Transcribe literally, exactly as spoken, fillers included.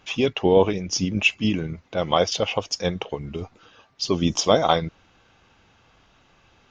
vier Tore in sieben Spielen der Meisterschaftsendrunde sowie zwei Einsätze.